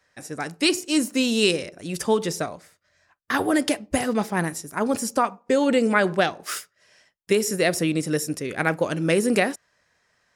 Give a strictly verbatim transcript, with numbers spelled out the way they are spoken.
And so like, this is the year that you've told yourself, I want to get better with my finances. I want to start building my wealth. This is the episode you need to listen to. And I've got an amazing guest.